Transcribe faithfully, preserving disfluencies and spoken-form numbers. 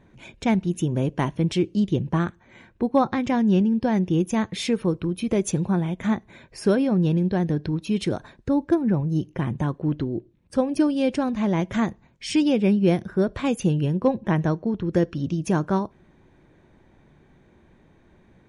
占比仅为 百分之一点八。 不过按照年龄段叠加是否独居的情况来看，所有年龄段的独居者都更容易感到孤独。从就业状态来看，失业人员和派遣员工感到孤独的比例较高。